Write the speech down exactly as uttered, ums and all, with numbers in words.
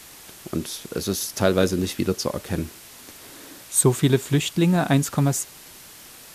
Und es ist teilweise nicht wieder zu erkennen. So viele Flüchtlinge, eins Komma